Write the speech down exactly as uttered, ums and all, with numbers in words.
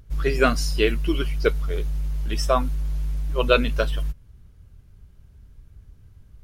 présidentielle tout de suite après, laissant Urdaneta sur place.